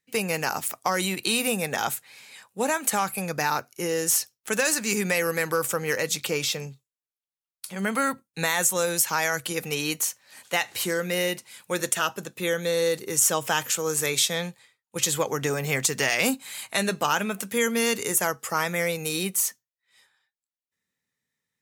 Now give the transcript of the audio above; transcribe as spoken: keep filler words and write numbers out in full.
enough? Are you eating enough? What I'm talking about is, for those of you who may remember from your education, remember Maslow's hierarchy of needs, that pyramid where the top of the pyramid is self-actualization, which is what we're doing here today, and the bottom of the pyramid is our primary needs.